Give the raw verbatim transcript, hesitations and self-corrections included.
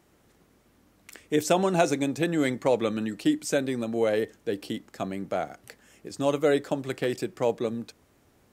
If someone has a continuing problem and you keep sending them away, they keep coming back. It's not a very complicated problem.